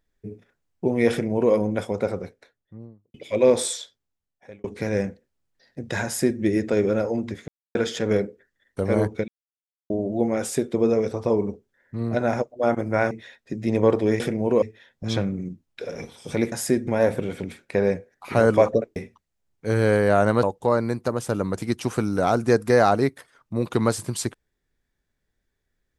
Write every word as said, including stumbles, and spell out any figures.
قوم يا اخي المروءه والنخوه تاخدك. مم. خلاص. حلو الكلام. انت حسيت بايه؟ طيب انا قمت في كلا الشباب. حلو تمام. الكلام. وجم على الست وبداوا يتطاولوا. مم. انا هقوم اعمل معاه. تديني برضو ايه في المروءه مم. عشان خليك حسيت معايا في في في الكلام. حلو. تتوقعت ايه؟ آه يعني مثلا توقع ان انت مثلا لما تيجي تشوف العيال ديت جايه عليك، ممكن مثلا تمسك